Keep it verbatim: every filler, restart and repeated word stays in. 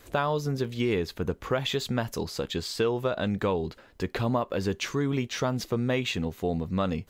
thousands of years for the precious metals such as silver and gold to come up as a truly transformational form of money.